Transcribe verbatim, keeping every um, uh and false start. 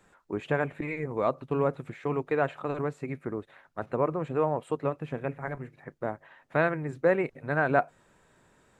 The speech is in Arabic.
ويشتغل فيه ويقضي طول الوقت في الشغل وكده عشان خاطر بس يجيب فلوس. ما انت برضه مش هتبقى مبسوط لو انت شغال في حاجه مش بتحبها. فانا بالنسبه لي ان انا لا،